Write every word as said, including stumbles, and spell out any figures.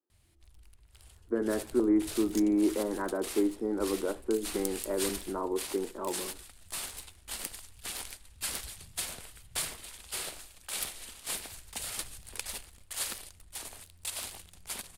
The next release will be an adaptation of Augustus Jane Evans' novel Saint Elmo.